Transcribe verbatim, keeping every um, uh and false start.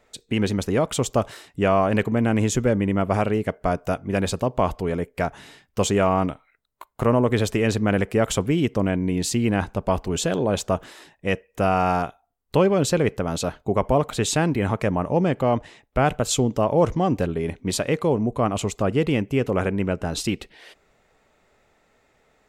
viimeisimmästä jaksosta, ja ennen kuin mennään niihin syvemmin, niin mä vähän riikäppään, että mitä niissä tapahtui, eli tosiaan kronologisesti ensimmäinen, eli jakso viitonen, niin siinä tapahtui sellaista, että toivoen selvittävänsä, kuka palkkasi Sandyn hakemaan Omegaa, Bad Batch suuntaa Ord Mantelliin, missä Echoon mukaan asustaa Jedien tietolähde nimeltään Sid.